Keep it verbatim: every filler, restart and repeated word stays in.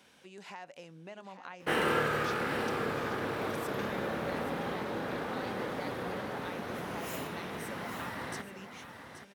You have a minimum I D.